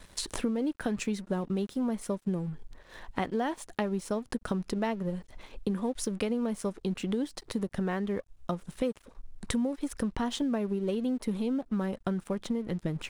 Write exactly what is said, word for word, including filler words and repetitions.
through many countries without making myself known. At last I resolved to come to Baghdad, in hopes of getting myself introduced to the commander of the faithful, to move his compassion by relating to him my unfortunate adventure.